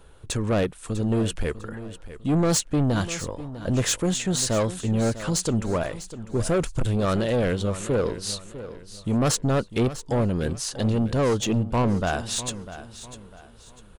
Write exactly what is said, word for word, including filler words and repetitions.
to write for the newspaper. You must be natural and express yourself in your accustomed way, without putting on airs or frills. You must not ape ornaments and indulge in bombast.